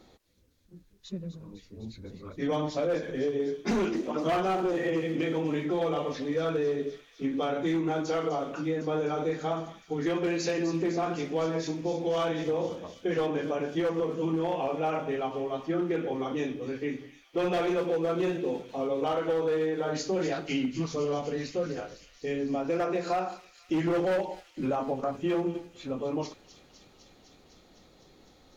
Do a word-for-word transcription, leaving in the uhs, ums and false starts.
Y vamos a ver, eh, Ana me, me comunicó la posibilidad de impartir una charla aquí en Valle de la Teja, pues yo pensé en un tema que igual es un poco árido, pero me pareció oportuno hablar de la población y el poblamiento, es decir, donde ha habido poblamiento a lo largo de la historia, incluso de la prehistoria, en Valle de la Teja, y luego la población, si lo podemos